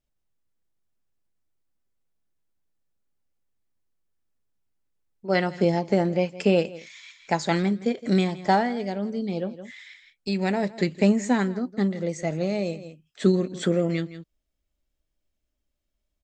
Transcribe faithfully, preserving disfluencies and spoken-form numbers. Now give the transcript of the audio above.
Bueno, fíjate, Andrés, que casualmente me acaba de llegar un dinero y bueno, estoy pensando en realizarle su, su reunión.